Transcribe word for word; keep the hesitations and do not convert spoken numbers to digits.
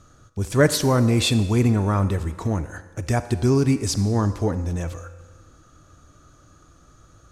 With threats to our nation waiting around every corner, adaptability is more important than ever.